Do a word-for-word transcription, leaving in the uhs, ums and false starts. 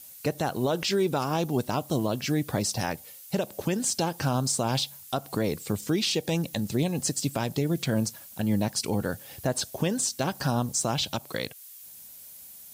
Get that luxury vibe without the luxury price tag. Hit up quince.com slash upgrade for free shipping and three sixty-five day returns on your next order. That's quince.com slash upgrade.